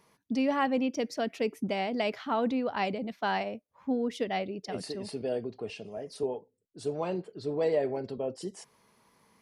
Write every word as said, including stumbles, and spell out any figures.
Do you have any tips or tricks there? Like, how do you identify who should I reach out it's, to? It's a very good question, right? So the, went, the way I went about it